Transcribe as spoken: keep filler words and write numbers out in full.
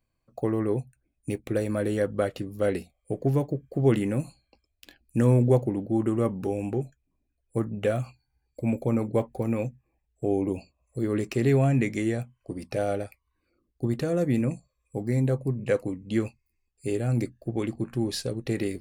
Kololo ne pulayimale ya Bart Valley. Okuva ku kkubo lino n'ogwa ku luguudo lwa Bombo odda ku mukono gwa kkono olwo oyolekere Wandegeya ku bitaala. Ku bitaala bino ogenda kudda ku ddyo era ng'ekkubo likutuusa butereevu